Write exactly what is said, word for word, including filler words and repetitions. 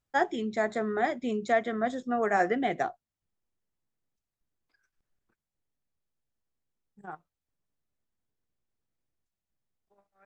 तीन चार चम्मच तीन चार चम्मच उसमें वो डाल दे मैदा। हाँ